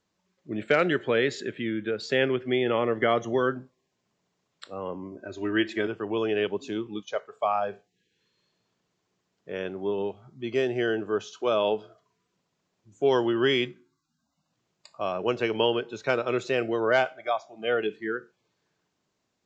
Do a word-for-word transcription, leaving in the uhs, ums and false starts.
When you found your place, if you'd stand with me in honor of God's word, um, as we read together, if we're willing and able to, Luke chapter five. And we'll begin here in verse twelve. Before we read, uh, I want to take a moment, just kind of understand where we're at in the gospel narrative here.